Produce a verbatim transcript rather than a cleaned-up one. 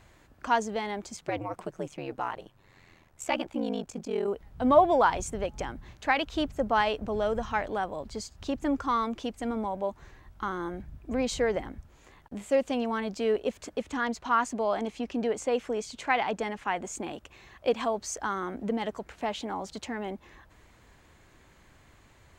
cause venom to spread more quickly through your body. Second thing you need to do, immobilize the victim. Try to keep the bite below the heart level. Just keep them calm, keep them immobile, um, reassure them. The third thing you want to do, if, if time's possible and if you can do it safely, is to try to identify the snake. It helps um, the medical professionals determine